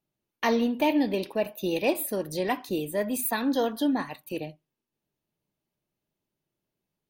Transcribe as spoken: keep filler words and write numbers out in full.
All'interno del quartiere sorge la chiesa di San Giorgio Martire.